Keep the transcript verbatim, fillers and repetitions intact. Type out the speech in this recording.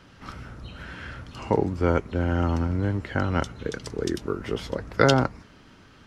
hold that down and then kind of lever just like that.